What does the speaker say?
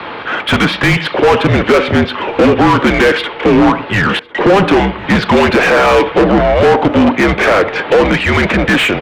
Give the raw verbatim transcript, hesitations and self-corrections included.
to the state's quantum investments over the next four years. Quantum is going to have a remarkable impact on the human condition.